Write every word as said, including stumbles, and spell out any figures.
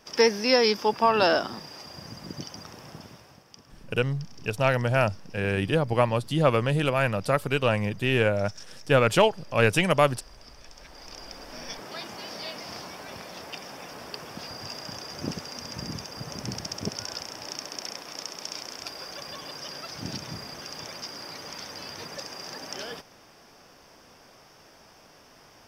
Det siger I fodbold. Dem, jeg snakker med her øh, i det her program også, de har været med hele vejen, og tak for det, drenge. Det, er, det har været sjovt, og jeg tænker da bare, vi...